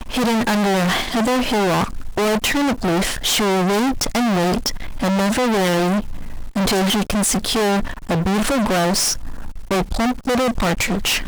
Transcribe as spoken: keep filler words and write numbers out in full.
hidden under a heather hillock or a turnip leaf, she will wait and wait and never weary until she can secure a beautiful grouse or plump little partridge.